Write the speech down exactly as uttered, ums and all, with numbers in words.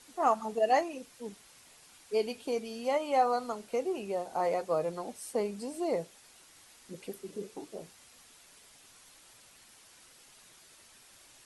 Não, mas era isso. Ele queria e ela não queria. Aí agora eu não sei dizer o que foi que aconteceu.